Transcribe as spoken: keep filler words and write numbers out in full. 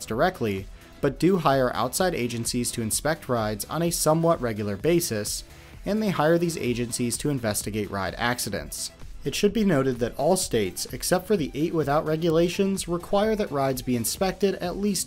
directly, but do hire outside agencies to inspect rides on a somewhat regular basis, and they hire these agencies to investigate ride accidents. It should be noted that all states, except for the eight without regulations, require that rides be inspected at least